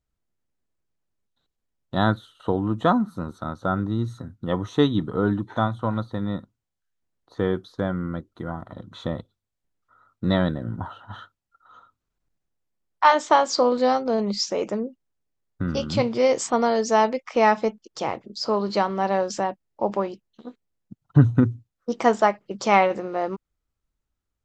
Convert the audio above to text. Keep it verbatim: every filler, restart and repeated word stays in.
Yani solucansın sen, sen değilsin. Ya bu şey gibi öldükten sonra seni sevip sevmemek gibi bir şey. Ne önemi var? Ben sen solucana dönüşseydim, ilk Hmm. önce sana özel bir kıyafet dikerdim. Solucanlara özel o boyut. Bir kazak dikerdim böyle.